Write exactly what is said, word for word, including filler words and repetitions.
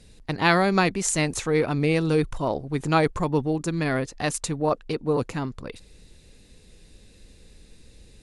An arrow may be sent through a mere loophole with no probable demerit as to what it will accomplish.